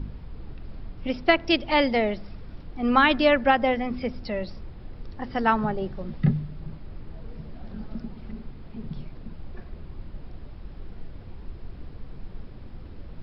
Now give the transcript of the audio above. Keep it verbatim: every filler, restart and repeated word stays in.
Respected elders and my dear brothers and sisters, Assalamu alaikum.